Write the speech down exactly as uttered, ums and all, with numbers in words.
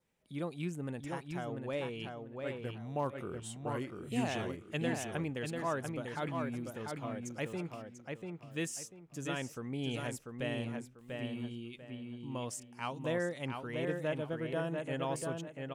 you don't use them in a tactile way, like they're markers, right? Yeah. Usually. And there's, yeah. I mean, there's cards, I mean, but how do you use those cards? I think, I think this design for me has been the most out there and creative that I've ever done, and also, and